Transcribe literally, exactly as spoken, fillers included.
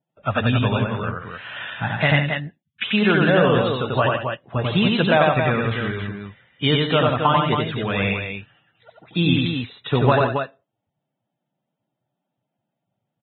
of an evil emperor. And, and Peter knows that what, what, what he's about to go through is going to find its way east to what, what